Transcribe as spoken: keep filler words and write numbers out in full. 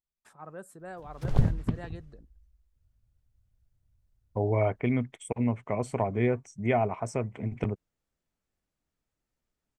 في عربيات سباق وعربيات يعني سريعه جدا. هو كلمة تصنف كأسرع ديت دي على حسب انت